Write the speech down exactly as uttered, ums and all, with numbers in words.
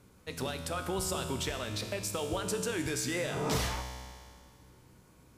Lake Type four Cycle Challenge. It's the one to do this year.